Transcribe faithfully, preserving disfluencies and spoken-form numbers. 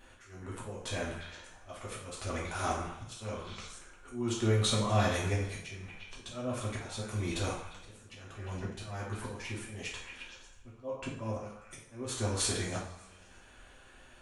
Dreamed of four ten, after first telling Anne, Stone, who was doing some ironing in the kitchen, to turn off the gas at the meter, if the gentlewoman retired before she finished, but not to bother if they were still sitting up.